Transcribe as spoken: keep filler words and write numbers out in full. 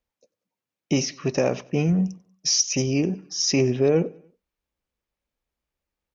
It could have been steel, silver.